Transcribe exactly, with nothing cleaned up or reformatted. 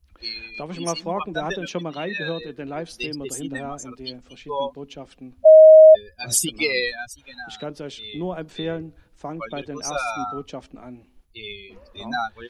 Darf ich mal fragen, wer hat denn schon mal reingehört in den Livestream oder hinterher in die verschiedenen Botschaften? Ich kann es euch nur empfehlen, fangt bei den ersten Botschaften an. Ja.